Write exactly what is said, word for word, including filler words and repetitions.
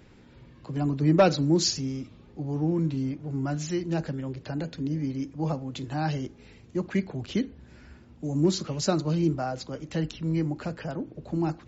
kugira ngo duhimbaze umunsi Uburundi bumaze imyaka mirongo itandatu n'ibiri buhabuje intahe yo kwikukira. Uwo munsi ukaba usanzwe himbazwa itariki imwe mu Kakaro uko umwaka